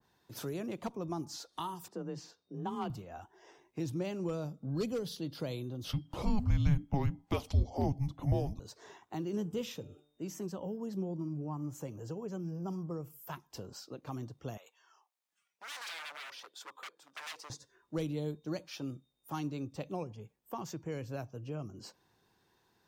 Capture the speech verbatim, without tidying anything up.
Three, only a couple of months after this nadir, his men were rigorously trained and superbly led by battle-hardened commanders. And in addition, these things are always more than one thing. There's always a number of factors that come into play. Warships were equipped with the latest radio direction-finding technology, far superior to that of the Germans.